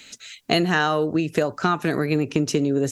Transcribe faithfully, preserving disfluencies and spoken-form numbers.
and how we feel confident we're going to continue with this